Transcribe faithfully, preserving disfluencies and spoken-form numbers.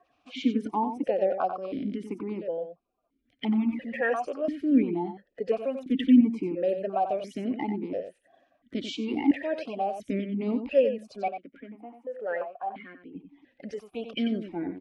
She was altogether ugly and disagreeable, and when contrasted with Florina, the difference between the two made the mother so envious that she and Trotina spared no pains to make the princess's life unhappy, and to speak ill of her,